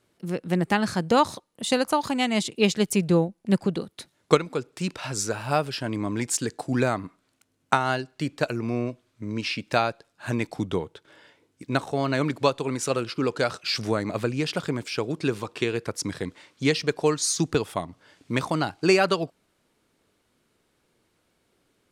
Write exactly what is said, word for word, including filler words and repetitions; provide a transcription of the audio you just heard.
ו- ונתן לך דוח, שלצורך העניין יש, יש לצידו נקודות. קודם כל, טיפ הזהב שאני ממליץ לכולם, אל תתעלמו משיטת הנקודות. נכון, היום לקבוע תור למשרד הרישוי לוקח שבועיים, אבל יש לכם אפשרות לבקר את עצמכם. יש בכל סופר פארם מכונה ליד הרוקח.